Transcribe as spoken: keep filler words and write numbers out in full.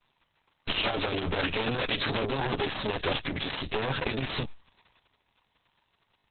Jean-Arnaud Balden est tout d'abord un dessinateur publicitaire et dessinateur.